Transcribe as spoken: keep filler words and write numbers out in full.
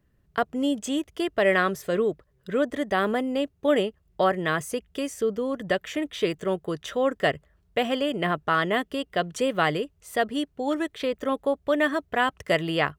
अपनी जीत के परिणामस्वरूप रुद्रदामन ने पुणे और नासिक के सुदूर दक्षिण क्षेत्रों को छोड़कर पहले नहपाना के कब्जे वाले सभी पूर्व क्षेत्रों को पुनः प्राप्त कर लिया।